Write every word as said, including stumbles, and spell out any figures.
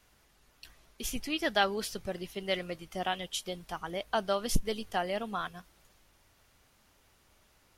Istituito da Augusto per difendere il Mediterraneo occidentale ad ovest dell'Italia romana.